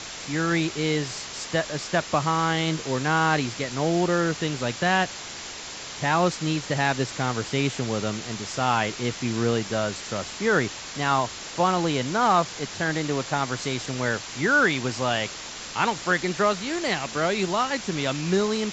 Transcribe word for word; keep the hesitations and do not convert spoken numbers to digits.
Fury is step, a step behind or not. He's getting older, things like that. Callis needs to have this conversation with him and decide if he really does trust Fury. Now, funnily enough, it turned into a conversation where Fury was like, I don't freaking trust you now, bro. You lied to me a million